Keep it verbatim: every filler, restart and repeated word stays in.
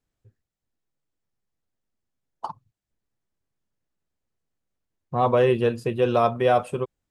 हाँ भाई, जल्द से जल्द आप भी आप शुरू